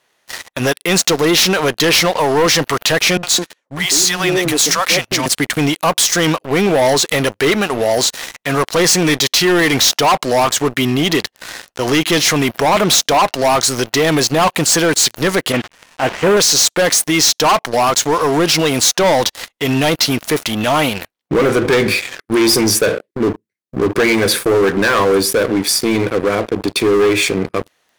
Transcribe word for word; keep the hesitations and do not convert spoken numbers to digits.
and that installation of additional erosion protections, resealing the construction joints between the upstream wing walls and abatement walls, and replacing the deteriorating stop logs would be needed. The leakage from the bottom stop logs of the dam is now considered significant, as Harris suspects these stop logs were originally installed in nineteen fifty-nine. One of the big reasons that we're, we're bringing this forward now is that we've seen a rapid deterioration of